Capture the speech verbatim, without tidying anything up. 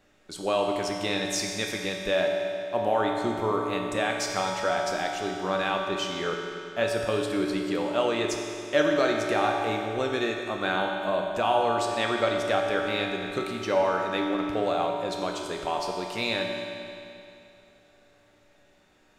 as well, because again, it's significant that Amari Cooper and Dak's contracts actually run out this year as opposed to Ezekiel Elliott's. Everybody's got a limited amount of dollars and everybody's got their hand in the cookie jar and they want to pull out as much as they possibly can.